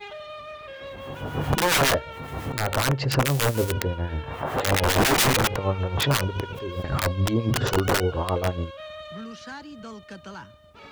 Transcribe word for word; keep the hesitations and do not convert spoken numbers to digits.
நான் கான்சியஸாக குழந்தை பெற்றுக்கினேன், அடுத்த ஒரு நிமிஷம் வந்து பெற்றுக்கினேன் அப்படின்ட்டு சொல்கிற ஒரு ஆளா நீ? Glossari del català